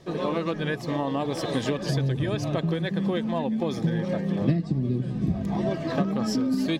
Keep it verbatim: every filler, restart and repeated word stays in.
Ove godine recimo malo naglasak na životu Svetog Josipa koji je nekako uvijek malo pozadini. Kako se svi